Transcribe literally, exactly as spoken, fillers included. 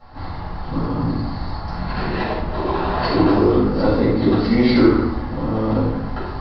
I think in the future, uh,